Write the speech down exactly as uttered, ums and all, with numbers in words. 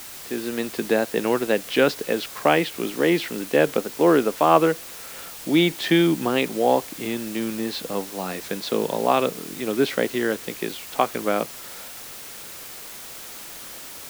baptism into death, in order that just as Christ was raised from the dead by the glory of the Father, we too might walk in newness of life. And so a lot of, you know, this right here I think is talking about